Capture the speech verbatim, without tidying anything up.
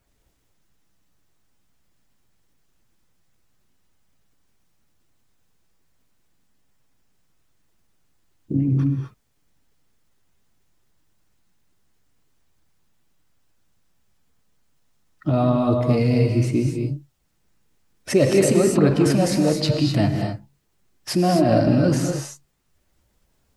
Ujú. Ok, sí, sí. Sí, aquí es igual, pero aquí es una ciudad chiquita. Es una, no es,